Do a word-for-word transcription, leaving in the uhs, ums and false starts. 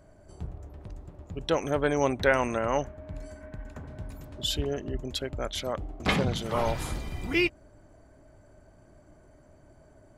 We don't have anyone down now. You see it? You can take that shot and finish it off. We